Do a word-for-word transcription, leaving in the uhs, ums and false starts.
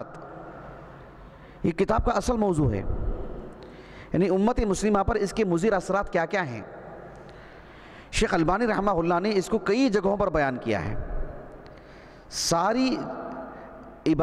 ये किताब का असल मौजू है, यानी उम्मत मुस्लिमा पर इसके मुज़िर असरात क्या क्या हैं। शेख अलबानी रहमहुल्लाह ने इसको कई जगहों पर बयान किया है। सारी